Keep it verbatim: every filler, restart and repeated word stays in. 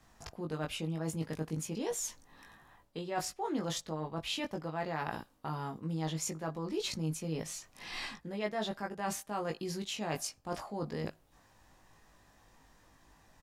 Откуда вообще у меня возник этот интерес? И я вспомнила, что, вообще-то говоря, у меня же всегда был личный интерес, но я даже когда стала изучать подходы